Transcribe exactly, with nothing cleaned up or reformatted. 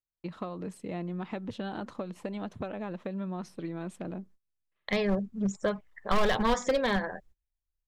خالص يعني، ما احبش ان انا ادخل السينما اتفرج على فيلم مصري مثلا. ايوه بالظبط. اه لا، ما هو السينما